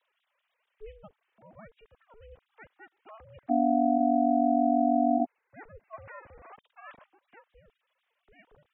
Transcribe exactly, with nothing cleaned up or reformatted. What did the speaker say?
We look forward to becoming friends with you.